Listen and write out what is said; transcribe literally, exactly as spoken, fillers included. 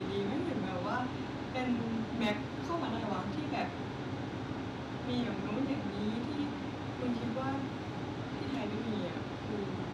ดีไม่ถึงแบบว่าเป็นแม็กเข้ามาในระหว่างที่แบบมีอย่างโน้นอย่างนี้ที่คุณคิดว่าที่ไทยไม่มีอ่ะคือ